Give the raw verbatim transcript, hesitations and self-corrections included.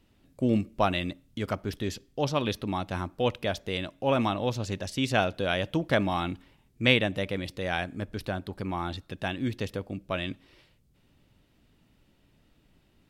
kumppanin, joka pystyisi osallistumaan tähän podcastiin, olemaan osa sitä sisältöä ja tukemaan meidän tekemistä, ja me pystytään tukemaan sitten tämän yhteistyökumppanin